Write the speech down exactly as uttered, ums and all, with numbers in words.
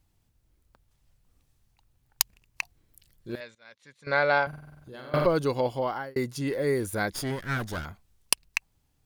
Le zãtitina la, yame ƒe dzoxɔxɔ ayi dzi eye zãti adza.